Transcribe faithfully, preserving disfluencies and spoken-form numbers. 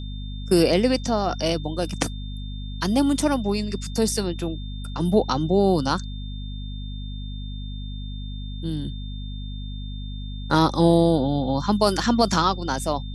그 엘리베이터에 뭔가 이렇게 탁 안내문처럼 보이는 게 붙어 있으면 좀 안 보, 안 보나? 음. 아, 어, 어, 어. 한 번, 한 번 당하고 나서.